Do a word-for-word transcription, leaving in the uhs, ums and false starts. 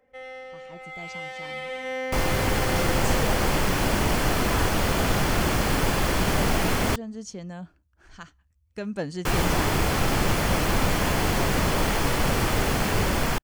把孩子带上山。出生之前呢，哈，根本是天才。